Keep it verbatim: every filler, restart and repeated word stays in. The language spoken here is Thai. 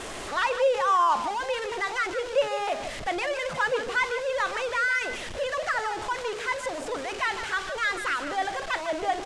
ไล่พี่ออกเพราะว่ามีเป็นพนักงานที่ดีแต่นี่มันเป็นความผิดพลาดที่พี่รับไม่ได้พี่ต้องการลงโทษมีขั้นสูงสุดด้วยการพักงานสามเดือนแล้วก็ตัดเงินเดือน